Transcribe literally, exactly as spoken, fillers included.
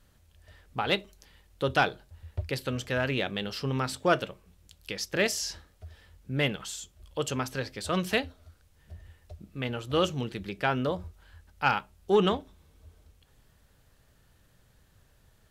¿Vale? Total, que esto nos quedaría menos uno más cuatro, que es tres, menos ocho más tres, que es once, menos dos multiplicando a uno,